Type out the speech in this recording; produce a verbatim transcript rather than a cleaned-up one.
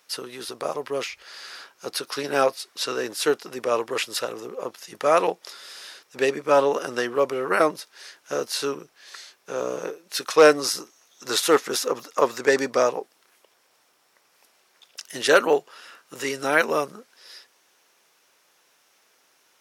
So use a bottle brush uh, to clean out. So they insert the bottle brush inside of the, of the bottle, the baby bottle, and they rub it around uh, to uh, to cleanse the surface of of the baby bottle. In general, the nylon